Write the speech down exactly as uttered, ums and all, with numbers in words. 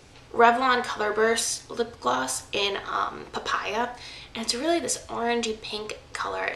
Revlon Color Burst lip gloss in um, Papaya, and it's really this orangey pink color.